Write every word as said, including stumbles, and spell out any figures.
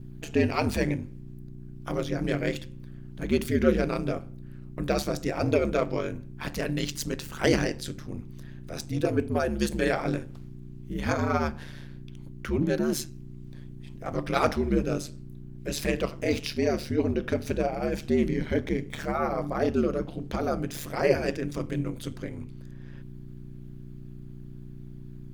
den Anfängen. Aber Sie haben ja recht, da geht viel durcheinander. Und das, was die anderen da wollen, hat ja nichts mit Freiheit zu tun. Was die damit meinen, wissen wir ja alle. Ja, tun wir das? Aber klar tun wir das. Es fällt doch echt schwer, führende Köpfe der AfD wie Höcke, Krah, Weidel oder Kruppalla mit Freiheit in Verbindung zu bringen.